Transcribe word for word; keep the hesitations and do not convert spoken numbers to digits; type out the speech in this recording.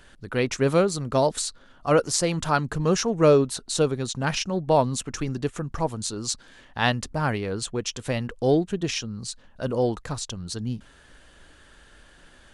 The great rivers and gulfs are at the same time commercial roads serving as national bonds between the different provinces and barriers which defend old traditions and old customs and needs.